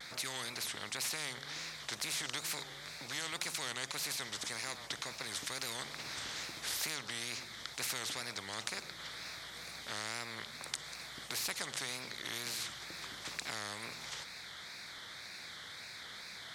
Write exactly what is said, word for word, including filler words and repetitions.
your industry. I'm just saying that you should look for, we are looking for an ecosystem that can help the companies further on, still be the first one in the market. Um, the second thing is, um,